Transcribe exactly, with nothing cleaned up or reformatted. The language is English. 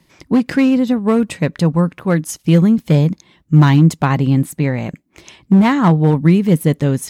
We created a road trip to work towards feeling fit, mind, body, and spirit. Now we'll revisit those